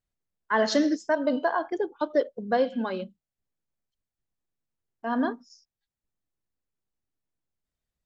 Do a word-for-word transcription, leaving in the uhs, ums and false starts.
علشان تتسبك بقى كده بحط كوبايه ميه. فاهمه؟